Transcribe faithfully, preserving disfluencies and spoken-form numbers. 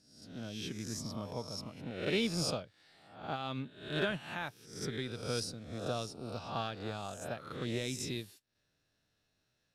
you know, you should be listening to my podcast much more. But even so, um, you don't have to be the person who does all the hard yards, that creative